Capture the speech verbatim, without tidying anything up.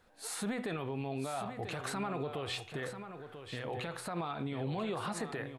全ての部門がお客様のことを知って、お客様に思いを馳せて